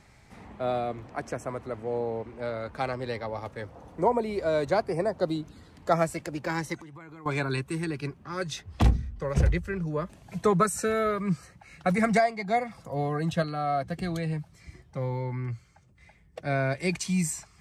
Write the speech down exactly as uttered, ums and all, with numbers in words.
अच्छा सा मतलब वो आ, खाना मिलेगा वहाँ पे। नॉर्मली जाते हैं ना कभी कहाँ से कभी कहाँ से कुछ बर्गर वगैरह लेते हैं, लेकिन आज थोड़ा सा डिफरेंट हुआ। तो बस आ, अभी हम जाएंगे घर और इंशाल्लाह थके हुए हैं। तो आ, एक चीज़